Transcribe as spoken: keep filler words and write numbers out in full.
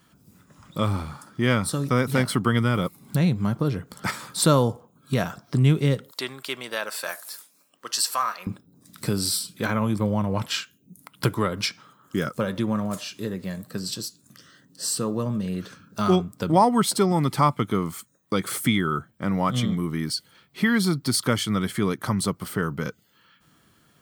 Uh, yeah. So Th- yeah. Thanks for bringing that up. Hey, my pleasure. So, yeah, the new It didn't give me that effect, which is fine because I don't even want to watch The Grudge. Yeah. But I do want to watch It again because it's just so well made. Um, well, the, while we're still on the topic of like fear and watching mm. movies, here's a discussion that I feel like comes up a fair bit.